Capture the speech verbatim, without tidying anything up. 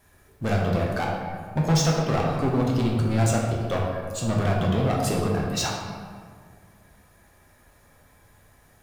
ブランドであるか、まあ、こうしたことが複合的に組み合わさっていくと、そのブランドというのは強くなるでしょう。